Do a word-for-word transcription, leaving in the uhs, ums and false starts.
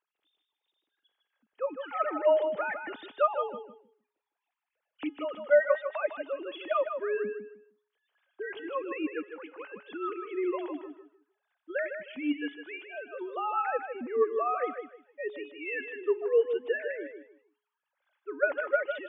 Don't gotta roll back the stone! Keep those burial spices on the shelf, friend. There's no need to frequent the tomb any longer. Let Jesus be as alive in your life as he is in the world today. The resurrection